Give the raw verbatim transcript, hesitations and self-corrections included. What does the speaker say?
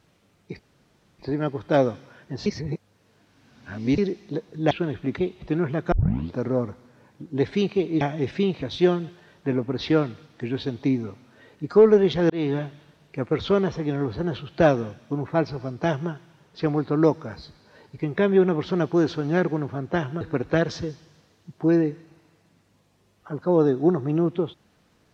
Esto me ha costado. En sí, a mí la persona expliqué, este no es la causa del terror. La esfinge es la esfingación de la opresión que yo he sentido. Y Kohler ella agrega que a personas a quienes los han asustado con un falso fantasma se han vuelto locas. Y que en cambio una persona puede soñar con un fantasma, despertarse, y puede, al cabo de unos minutos,